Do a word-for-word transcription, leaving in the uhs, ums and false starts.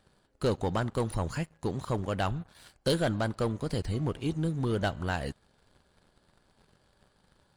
Cửa của ban công phòng khách cũng không có đóng. Tới gần ban công có thể thấy một ít nước mưa đọng lại.